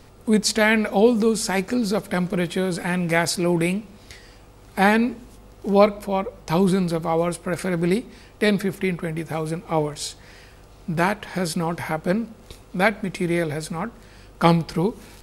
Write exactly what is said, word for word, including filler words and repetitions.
withstand all those cycles of temperatures and gas loading and work for thousands of hours, preferably ten, fifteen, twenty thousand hours. That has not happened, that material has not come through.